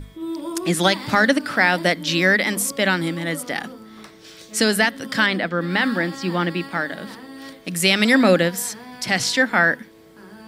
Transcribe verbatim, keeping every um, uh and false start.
is like part of the crowd that jeered and spit on him at his death. So is that the kind of remembrance you want to be part of? Examine your motives, test your heart,